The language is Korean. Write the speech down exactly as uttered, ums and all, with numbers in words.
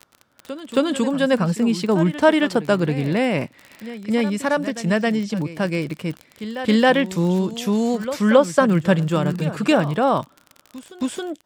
저는 조금, 저는 조금 전에 강승희 씨가 울타리를 쳤다 그러길래 그냥, 그냥 이 사람들 지나다니지 못하게 이렇게 빌라를 두, 주 둘러싼 울타리인 줄 알았더니 그게 아니라 무슨